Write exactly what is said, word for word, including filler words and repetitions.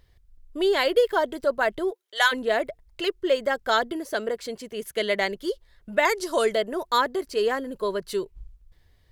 మీ ID కార్డుతో పాటు, lanyard, clip లేదా కార్డును సంరక్షించి తీసుకెళ్లడానికి బ్యాడ్జ్ హోల్డర్ను ఆర్డర్ చేయాలనుకోవచ్చు.